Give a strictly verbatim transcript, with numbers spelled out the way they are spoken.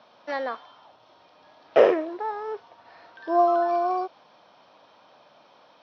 No, no. Whoa.